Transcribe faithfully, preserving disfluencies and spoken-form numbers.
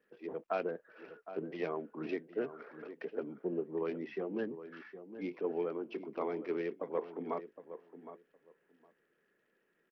I ara, ara hi ha un projecte que estem a punt d'aprovar inicialment i que volem executar l'any que ve per reformar